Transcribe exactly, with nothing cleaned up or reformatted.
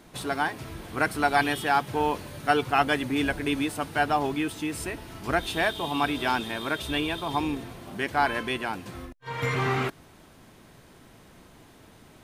लगाएं। वृक्ष लगाने से आपको कल कागज़ भी, लकड़ी भी सब पैदा होगी उस चीज़ से। वृक्ष है तो हमारी जान है, वृक्ष नहीं है तो हम बेकार है, बेजान है।